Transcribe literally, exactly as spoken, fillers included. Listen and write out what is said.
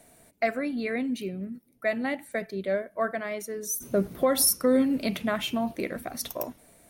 Every year in June, Grenland Fritider organises the Porsgrunn International Theatre Festival.